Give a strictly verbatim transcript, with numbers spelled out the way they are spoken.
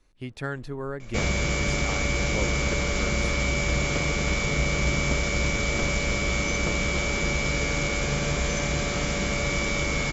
He turned to her again, his eyes closed to hers.